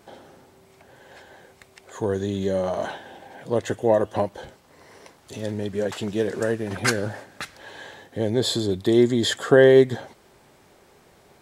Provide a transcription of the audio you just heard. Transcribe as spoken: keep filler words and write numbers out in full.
for the uh, electric water pump, and maybe I can get it right in here. And this is a Davies Craig